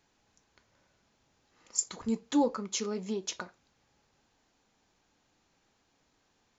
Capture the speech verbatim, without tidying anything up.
стукнет током человечка